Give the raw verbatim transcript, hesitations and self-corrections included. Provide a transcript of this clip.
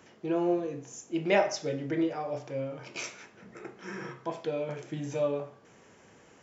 you know it's it melts when you bring it out of the of the freezer